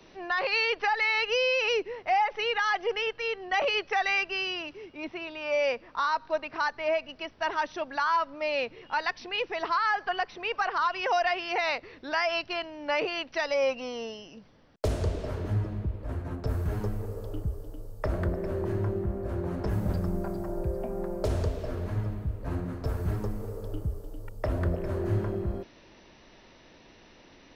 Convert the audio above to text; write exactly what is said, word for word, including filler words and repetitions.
नहीं चलेगी, ऐसी राजनीति नहीं चलेगी। इसीलिए आपको दिखाते हैं कि किस तरह शुभ लाभ में लक्ष्मी फिलहाल तो लक्ष्मी पर हावी हो रही है, लेकिन नहीं चलेगी।